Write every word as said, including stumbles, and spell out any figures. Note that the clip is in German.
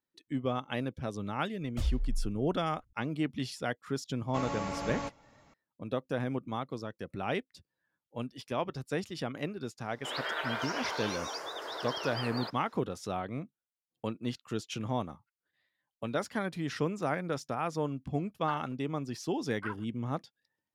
über eine Personalie, nämlich Yuki Tsunoda. Angeblich sagt Christian Horner, der muss weg. Und Doktor Helmut Marko sagt, er bleibt. Und ich glaube tatsächlich, am Ende des Tages hat an der Stelle Doktor Helmut Marko das Sagen und nicht Christian Horner. Und das kann natürlich schon sein, dass da so ein Punkt war, an dem man sich so sehr gerieben hat,